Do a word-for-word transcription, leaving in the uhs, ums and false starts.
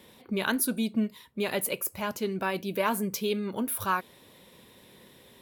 mir anzubieten, mir als Expertin bei diversen Themen und Fragen